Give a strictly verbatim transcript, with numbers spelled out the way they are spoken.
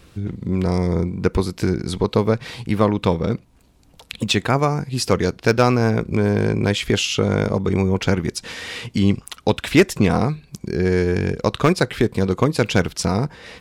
na depozyty złotowe i walutowe. I ciekawa historia, te dane najświeższe obejmują czerwiec. I od kwietnia, od końca kwietnia do końca czerwca